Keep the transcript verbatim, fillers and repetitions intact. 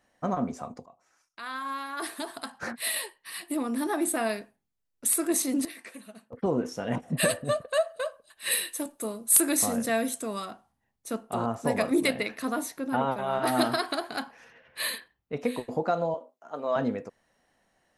ななみさんとか。ああ、でも、ななみさん、すぐ死んじゃうから、そうでしたね。ちょっと、すぐ死んはい。じゃう人は、ちょっああ、と、なんそうか見ててなんですね。悲しくなるから。ああ、え、結構他の、あの、アニメとか